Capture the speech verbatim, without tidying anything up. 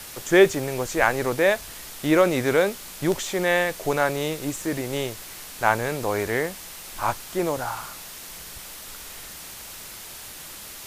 죄 짓는 것이 아니로되 이런 이들은 육신의 고난이 있으리니 나는 너희를 아끼노라.